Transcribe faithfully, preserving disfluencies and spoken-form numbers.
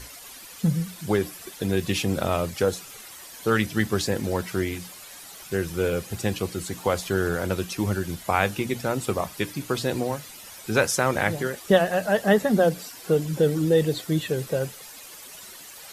mm-hmm. with an addition of just thirty-three percent more trees. There's the potential to sequester another two hundred five gigatons, so about fifty percent more. Does that sound accurate? Yeah, yeah I, I think that's the, the latest research that